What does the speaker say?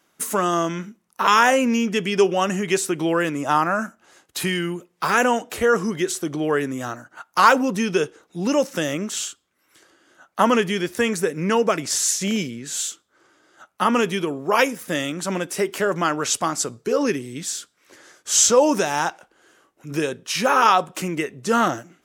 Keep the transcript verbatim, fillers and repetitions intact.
from I need to be the one who gets the glory and the honor to I don't care who gets the glory and the honor. I will do the little things. I'm going to do the things that nobody sees. I'm going to do the right things. I'm going to take care of my responsibilities so that the job can get done.